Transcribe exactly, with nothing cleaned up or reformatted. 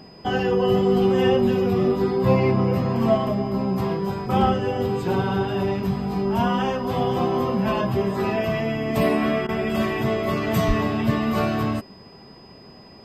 I won't have to leave alone by the time I won't have to say.